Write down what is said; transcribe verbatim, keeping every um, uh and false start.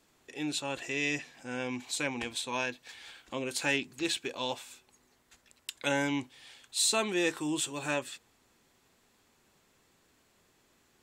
inside here, um, same on the other side. I'm going to take this bit off. Um, some vehicles will have